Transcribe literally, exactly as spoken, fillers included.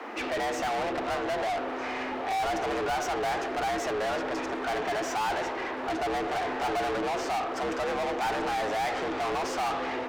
Experiência única para a vida dela. Elas estão de braços abertos para receber as pessoas que ficarem interessadas. Nós também trabalhamos não só, somos todos voluntários na ESEC, então não só